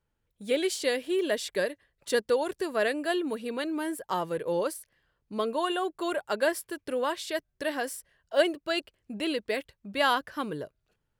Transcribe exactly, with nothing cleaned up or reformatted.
ییٚلہِ شٲہی لشکر چتور تہٕ ورنگل مُہمن منٛز آوُر اوس، منگولو کوٚر اگست ترواہ شیتھ ترٛے ہَس أنٛدۍ پٔکۍ دِلہِ پٮ۪ٹھ بیٛاکھ حملہٕ۔